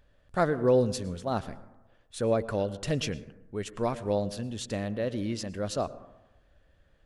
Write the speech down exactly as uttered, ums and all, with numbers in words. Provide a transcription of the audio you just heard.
Private Rawlinson was laughing, so I called attention, which brought Rawlinson to stand at ease and dress up.